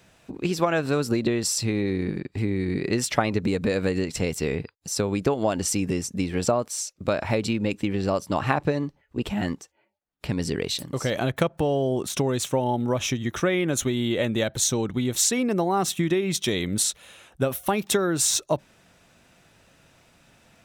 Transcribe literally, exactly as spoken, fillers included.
he's one of those leaders who who is trying to be a bit of a dictator. So we don't want to see this, these results. But how do you make these results not happen? We can't. Commiserations. Okay, and a couple stories from Russia, Ukraine as we end the episode. We have seen in the last few days, James, that fighters up